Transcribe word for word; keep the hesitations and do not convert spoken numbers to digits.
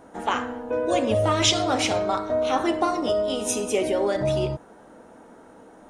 法，问你发生了什么，还会帮你一起解决问题。